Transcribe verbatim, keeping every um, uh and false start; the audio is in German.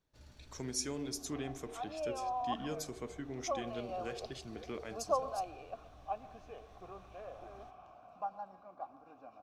Die Kommission ist zudem verpflichtet, die ihr zur Verfügung stehenden rechtlichen Mittel einzusetzen.